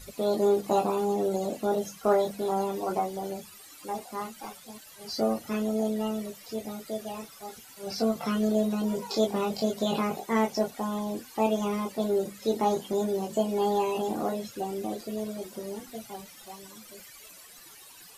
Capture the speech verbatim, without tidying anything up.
feeling terangnya Boris Poet na modal-modal Balkhata so finally मैं निक्की भाई के घर so finally मैं निक्की भाई के घर आ चुका हूँ पर यहाँ पे निक्की भाई कहीं नजर नहीं आ रहे और इस लैंडर के लिए मैं दुआ के साथ जाना